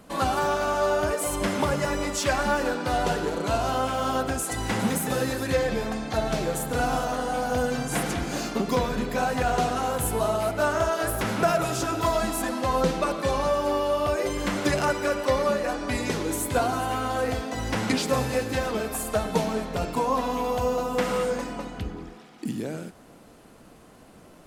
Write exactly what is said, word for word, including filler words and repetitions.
Моя нечаянная радость, несвоевременная страсть, горькая сладость, дороже мой земной покой. Ты от какой отбилась стаи, и что мне делать с тобой такой? Я